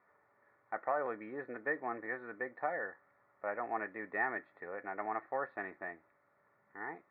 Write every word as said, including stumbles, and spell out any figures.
I probably will be using the big one because of the big tire, but I don't want to do damage to it, and I don't want to force anything. Alright?